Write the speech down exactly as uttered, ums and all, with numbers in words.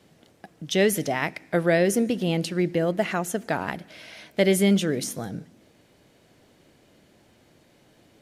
Josadak arose and began to rebuild the house of God that is in Jerusalem.